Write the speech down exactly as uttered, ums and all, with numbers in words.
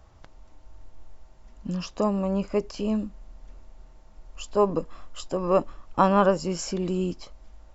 ну что мы не хотим чтобы чтобы она развеселить